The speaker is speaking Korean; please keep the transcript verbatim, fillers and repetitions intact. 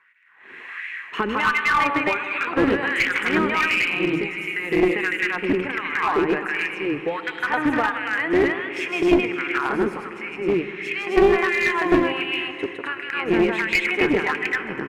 반면에 작년에 레이스랑 빅킬러까지 워낙 사랑받는 신인들이 많았었지. 신인들 사랑이 조금 쉽지 않습니다.